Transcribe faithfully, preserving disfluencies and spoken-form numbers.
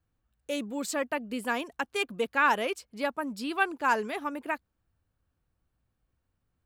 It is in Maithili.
एहि बुशर्टक डिजाइन एतेक बेकार अछि जे अपन जीवनकालमे हम एकरा